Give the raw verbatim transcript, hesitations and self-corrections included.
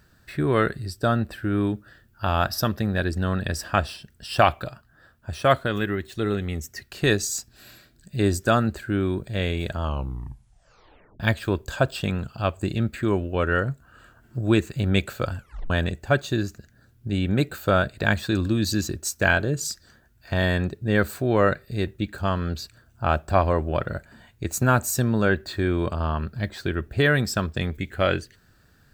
Pure is done through uh, something that is known as hashaka. Hashaka, which literally means to kiss, is done through a um, actual touching of the impure water with a mikveh. When it touches the mikveh, it actually loses its status, and therefore it becomes uh, tahor water. It's not similar to um, actually repairing something, because